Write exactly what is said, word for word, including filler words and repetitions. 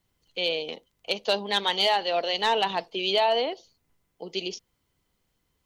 Eh, esto es una manera de ordenar las actividades utilizando